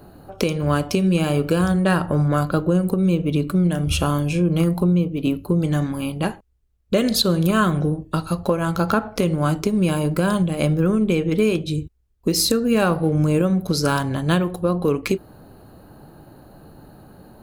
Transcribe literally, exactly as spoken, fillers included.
Kapiteni wa tiimu ya Uganda omu mwaka gw'enkumi ibiri ikumi na mushanju n'enkumi ibiri ikumi na mwenda, Denis Onyango akakora nka kapiteni wa tiimu ya Uganda emirundi ebiri egi kuhisya obu yahumwire omu kuzaana nari kuba goalkeeper.